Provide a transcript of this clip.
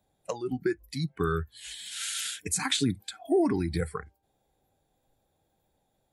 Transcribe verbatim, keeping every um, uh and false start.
a little bit deeper, it's actually totally different.